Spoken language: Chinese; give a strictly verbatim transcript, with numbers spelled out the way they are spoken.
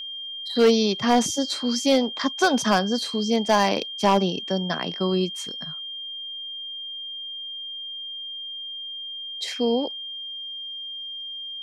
所以它是出现，它正常是出现在家里的哪一个位置呢？厨